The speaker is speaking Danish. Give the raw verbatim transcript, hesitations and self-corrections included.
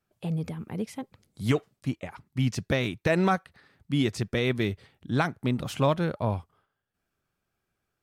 andedam. Er det ikke sandt? Jo, vi er. Vi er tilbage i Danmark. Vi er tilbage ved langt mindre slotte og